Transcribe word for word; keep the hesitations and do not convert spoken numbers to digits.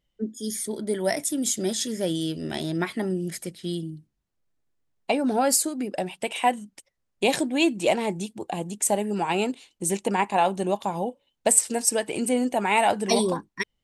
انتي السوق دلوقتي مش ماشي زي ما, يعني ما احنا مفتكرين. ايوه، ما هو السوق بيبقى محتاج حد ياخد ويدي. انا هديك هديك سالري معين، نزلت معاك على ارض الواقع اهو، بس في نفس الوقت انزل انت معايا على ارض ايوه، الواقع.